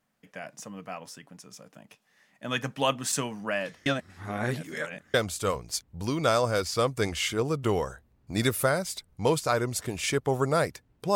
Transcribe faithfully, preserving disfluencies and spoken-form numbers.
like that. Some of the battle sequences, I think. And like the blood was so red. Gemstones. Blue Nile has something she'll adore. Need it fast? Most items can ship overnight.